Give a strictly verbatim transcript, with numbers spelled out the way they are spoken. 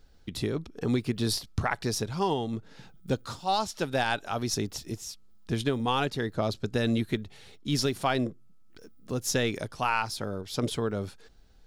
YouTube and we could just practice at home, the cost of that, obviously it's, it's, there's no monetary cost, but then you could easily find, let's say, a class or some sort of